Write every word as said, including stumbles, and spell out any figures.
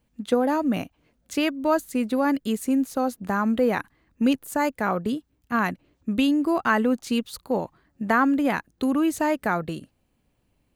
ᱡᱚᱲᱟᱣ ᱢᱮ ᱪᱮᱯᱷᱵᱚᱥᱥ ᱥᱠᱤᱡᱣᱟᱱ ᱤᱥᱤᱱ ᱥᱚᱥ ᱫᱟᱢ ᱨᱮᱭᱟᱜ ᱢᱤᱛᱥᱟᱭ ᱠᱟᱹᱣᱰᱤ ᱟᱨ ᱵᱤᱝᱜᱳ ᱟᱹᱞᱩ ᱪᱤᱯᱥ ᱠᱩ ᱫᱟᱢ ᱨᱮᱭᱟᱜ ᱛᱩᱨᱩᱭ ᱥᱟᱭ ᱠᱟᱹᱣᱰᱤ ᱾